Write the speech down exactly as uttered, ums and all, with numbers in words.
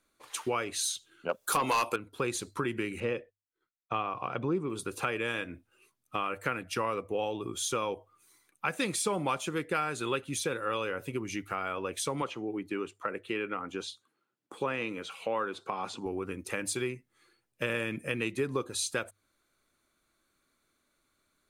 twice yep. come up and place a pretty big hit. Uh, I believe it was the tight end uh, to kind of jar the ball loose. So I think so much of it, guys, and like you said earlier, I think it was you, Kyle, like so much of what we do is predicated on just playing as hard as possible with intensity. And and they did look a step